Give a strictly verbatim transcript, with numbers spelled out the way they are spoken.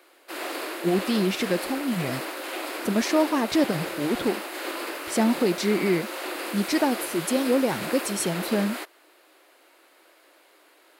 吴帝是个聪明人，怎么说话这等糊涂？相会之日，你知道此间有两个集贤村？